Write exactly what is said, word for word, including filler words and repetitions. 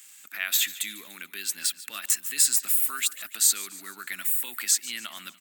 the past who do own a business, but this is the first episode where we're going to focus in on the